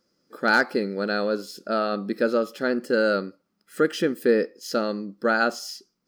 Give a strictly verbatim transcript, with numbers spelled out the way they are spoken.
cracking when I was, um, because I was trying to friction fit some brass